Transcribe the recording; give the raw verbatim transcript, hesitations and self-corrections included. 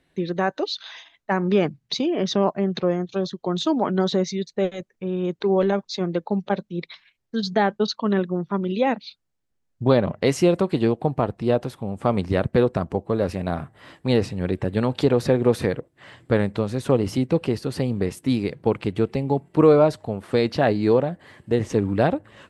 compartir datos, también, ¿sí? Eso entró dentro de su consumo. No sé si usted eh, tuvo la opción de compartir sus datos con algún familiar. Bueno, es cierto que yo compartí datos con un familiar, pero tampoco le hacía nada. Mire, señorita, yo no quiero ser grosero, pero entonces solicito que esto se investigue, porque yo tengo pruebas con fecha y hora del celular